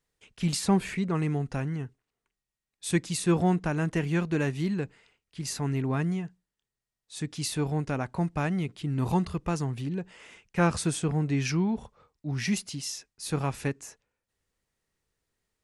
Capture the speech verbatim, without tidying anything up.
qu'il s'enfuit dans les montagnes, ceux qui seront à l'intérieur de la ville, qu'ils s'en éloignent, ceux qui seront à la campagne, qu'ils ne rentrent pas en ville, car ce seront des jours où justice sera faite